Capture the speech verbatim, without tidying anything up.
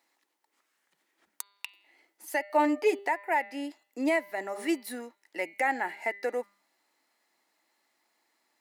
Sekɔndri Takoradi nye ʋe nɔvidu le Ghana heto ɖo.